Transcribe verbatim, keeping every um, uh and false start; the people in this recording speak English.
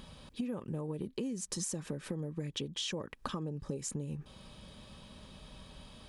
You don't know what it is to suffer from a wretched, short, commonplace name.